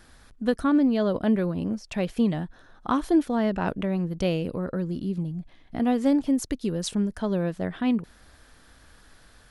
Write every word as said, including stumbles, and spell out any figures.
The common yellow underwings, Triphaena, often fly about during the day or early evening, and are then conspicuous from the color of their hindwings.